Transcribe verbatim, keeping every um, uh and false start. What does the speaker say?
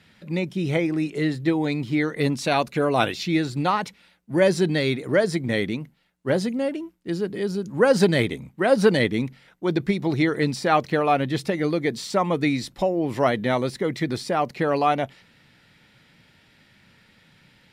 Nikki Haley is doing here in South Carolina. She is not resonate, resignating, resignating? Is it, is it resonating, resonating with the people here in South Carolina. Just take a look at some of these polls right now. Let's go to the South Carolina.